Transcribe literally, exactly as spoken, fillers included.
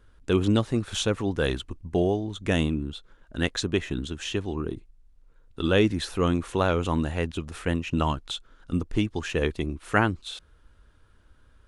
There was nothing for several days but balls, games, and exhibitions of chivalry. The ladies throwing flowers on the heads of the French knights, and the people shouting, "France!"